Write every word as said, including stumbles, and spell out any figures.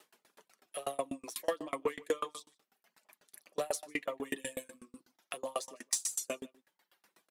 Um, as far as my weight goes, last week I weighed in, I lost like seven,